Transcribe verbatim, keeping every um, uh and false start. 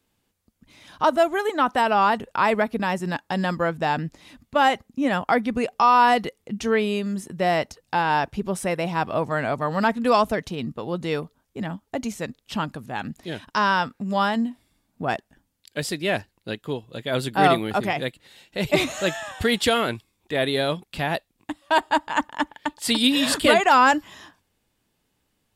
Although really not that odd. I recognize a, a number of them. But, you know, arguably odd dreams that uh, people say they have over and over. We're not going to do all thirteen, but we'll do, you know, a decent chunk of them. Yeah. Um, one, what? I said, yeah. Like, cool. Like, I was agreeing oh, with okay. you. Like, hey, like, preach on, Daddy-O, cat. See, you just can't. Right on.